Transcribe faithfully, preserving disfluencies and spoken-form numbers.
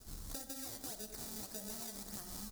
สวัสดีค่ะสวัสดีค่ะคุณแม่นะคะ